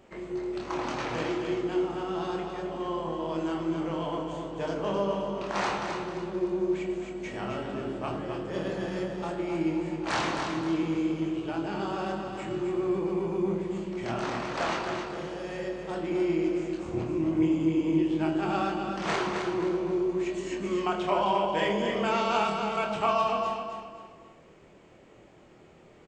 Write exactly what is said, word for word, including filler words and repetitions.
متاب